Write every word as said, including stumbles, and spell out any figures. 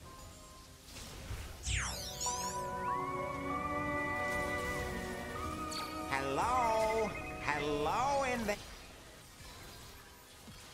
Hello? Hello in there?